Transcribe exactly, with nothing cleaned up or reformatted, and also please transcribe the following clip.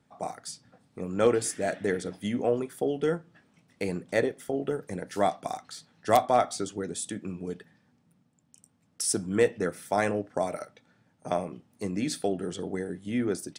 Dropbox. You'll notice that there's a view-only folder, an edit folder, and a Dropbox. Dropbox is where the student would submit their final product. Um, and these folders are where you as the